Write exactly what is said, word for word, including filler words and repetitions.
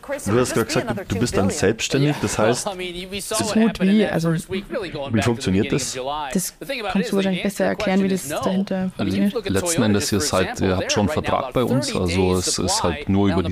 Du hast gerade gesagt, du, du bist dann selbstständig, das heißt... So gut wie, also... Wie funktioniert das? Das kannst du wahrscheinlich besser erklären, wie das dahinter funktioniert. Letzten Endes, ihr seid, ihr habt schon einen Vertrag bei uns, also es ist halt nur über die